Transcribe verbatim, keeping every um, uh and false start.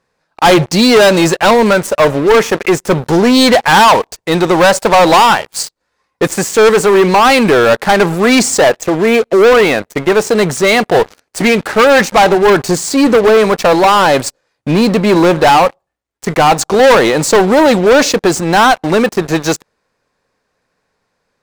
idea and these elements of worship is to bleed out into the rest of our lives. It's to serve as a reminder, a kind of reset, to reorient, to give us an example, to be encouraged by the Word, to see the way in which our lives need to be lived out to God's glory. And so really worship is not limited to just